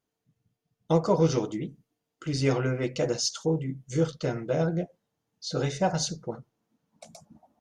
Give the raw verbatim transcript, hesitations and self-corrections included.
Encore aujourd'hui, plusieurs levés cadastraux du Wurtemberg se réfèrent à ce point.